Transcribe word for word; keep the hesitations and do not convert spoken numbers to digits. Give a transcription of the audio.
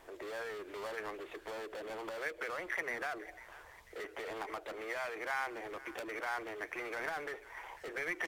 cantidad de lugares donde se puede tener un bebé, pero en general, este, en las maternidades grandes, en los hospitales grandes, en las clínicas grandes, el bebé